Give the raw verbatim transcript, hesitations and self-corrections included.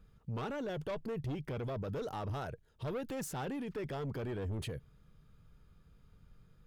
મારા લેપટોપને ઠીક કરવા બદલ આભાર. હવે તે સારી રીતે કામ કરી રહ્યું છે.